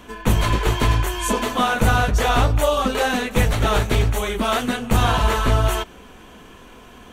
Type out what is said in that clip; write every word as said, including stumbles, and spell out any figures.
சும்மா ராஜா போல கெத்தானி போய் வானன்